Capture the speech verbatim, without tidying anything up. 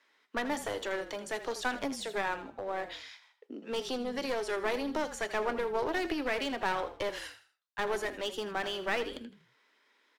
my message or the things I post on Instagram or making new videos or writing books. Like, I wonder, what would I be writing about if I wasn't making money writing?